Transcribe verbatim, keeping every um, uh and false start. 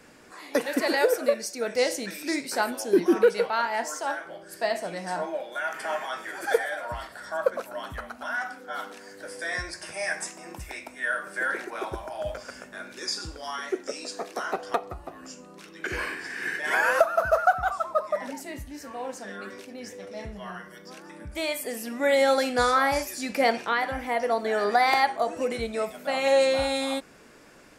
Jeg er nødt til at lave sådan en stewardess i et fly samtidig, fordi det bare er så spasser det her. The fans can't intake air very well at all, and this is why these laptop coolers really work. Now, det er lige så dårligt som en kinesisk reklame her. This is really nice. You can either have it on your lap or put it in your face.